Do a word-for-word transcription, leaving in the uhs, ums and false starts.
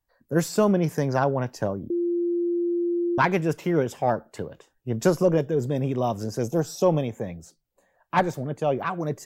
There's so many things I want to tell you. I could just hear his heart to it. You're just looking at those men he loves and says, there's so many things I just want to tell you. I want to